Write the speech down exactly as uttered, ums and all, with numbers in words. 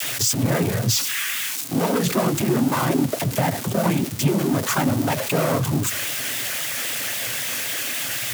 scenarios. What was going through your mind at that point, dealing with trying to let go of